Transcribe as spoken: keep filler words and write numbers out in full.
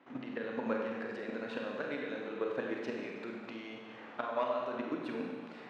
di dalam pembagian kerja internasional tadi dalam global value chain itu di awal atau di ujung,